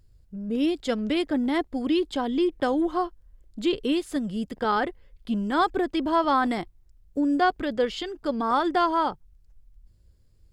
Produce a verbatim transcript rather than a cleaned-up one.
में चंभे कन्नै पूरी चाल्ली टऊ हा जे एह् संगीतकार किन्ना प्रतिभावान ऐ। उं'दा प्रदर्शन कमाल दा हा।